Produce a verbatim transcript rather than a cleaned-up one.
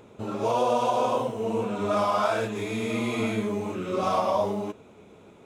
الله العلي العظيم.